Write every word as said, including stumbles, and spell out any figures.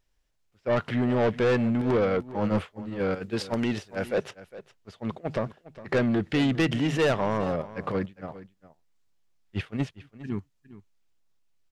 Il faut savoir que l'Union européenne, nous, euh, quand on en fournit euh, deux cent mille, c'est la fête. Il faut se rendre compte, hein. C'est quand même le P I B de l'Isère, hein, la Corée du Nord. Ils fournissent, ils fournissent nous.